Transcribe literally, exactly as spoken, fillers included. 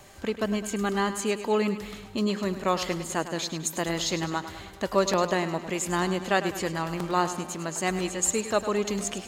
pripadnicima nacije Kulin i njihovim prošlim i sadašnjim starešinama. Također odajemo priznanje tradicionalnim vlasnicima zemlje iza svih aboriđinskih